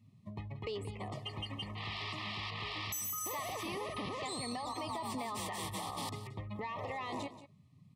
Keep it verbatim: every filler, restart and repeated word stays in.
Base coat. Step two, get your Milk Makeup nail stencil. Wrap it around your